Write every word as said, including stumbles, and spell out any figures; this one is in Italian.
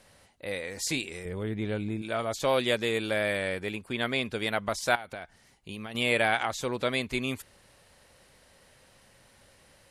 Eh, sì, eh, voglio dire, la, la soglia del, dell'inquinamento viene abbassata in maniera assolutamente ininf-